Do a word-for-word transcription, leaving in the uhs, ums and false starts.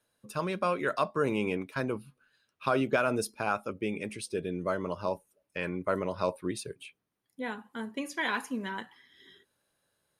Tell me about your upbringing and kind of how you got on this path of being interested in environmental health and environmental health research. Yeah, uh, thanks for asking that.